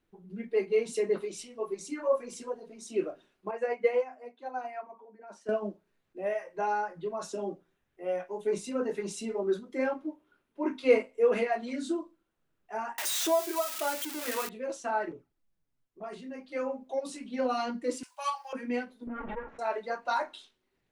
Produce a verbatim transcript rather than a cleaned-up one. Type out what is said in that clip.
me peguei ser defensiva, ofensiva, ofensiva, defensiva. Mas a ideia é que ela é uma combinação, né, da, de uma ação é, ofensiva, defensiva ao mesmo tempo, porque eu realizo ah, sobre o ataque do meu adversário. Imagina que eu consegui lá antecipar o movimento do meu adversário de ataque,